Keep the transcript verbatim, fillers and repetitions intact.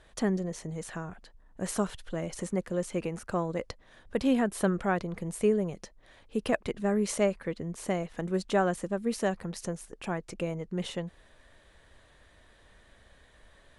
tenderness in his heart, a soft place as Nicholas Higgins called it, but he had some pride in concealing it. He kept it very sacred and safe, and was jealous of every circumstance that tried to gain admission.